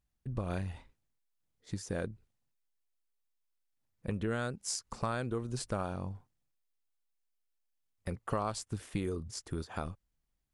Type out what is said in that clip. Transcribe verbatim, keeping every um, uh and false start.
"Goodbye," she said. And Durrance climbed over the stile and crossed the fields to his house.